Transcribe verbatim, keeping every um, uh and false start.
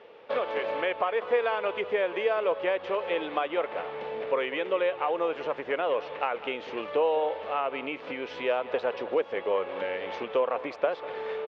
Buenas noches. Me parece la noticia del día lo que ha hecho el Mallorca, prohibiéndole a uno de sus aficionados, al que insultó a Vinicius y antes a Chukwueze con eh, insultos racistas,